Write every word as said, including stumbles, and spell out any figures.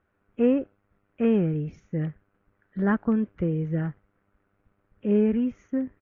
E Eris, la contesa. Eris